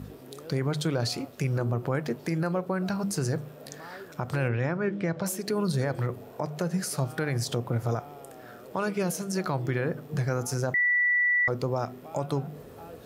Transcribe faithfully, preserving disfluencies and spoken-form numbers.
তো এবার চলে আসি তিন নম্বর পয়েন্টে। তিন নম্বর পয়েন্টটা হচ্ছে যে আপনার র্যামের ক্যাপাসিটি অনুযায়ী আপনার অত্যাধিক সফটওয়্যার ইনস্টল করে ফেলা। অনেকে আছেন যে কম্পিউটারে দেখা যাচ্ছে যে হয়তো বা অত